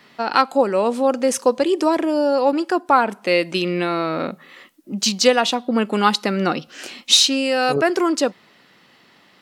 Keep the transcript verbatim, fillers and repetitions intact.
acolo vor descoperi doar o mică parte din Gigel așa cum îl cunoaștem noi. Și pentru început